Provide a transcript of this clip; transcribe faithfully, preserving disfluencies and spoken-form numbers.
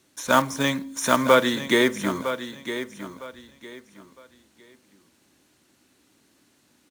Something somebody gave you.